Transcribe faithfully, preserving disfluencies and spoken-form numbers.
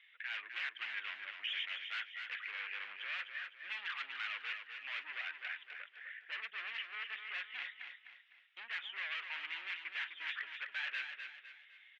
تحرکی حتما نظامی و پوشش نداشتن اسکلای غیر مجاز نمیخوان این منابع مالی رو از دست بدن. دلیل دومش بعد سیاسی است. این دستور آقای خامنه‌ای نیست که دستوری است که بعد از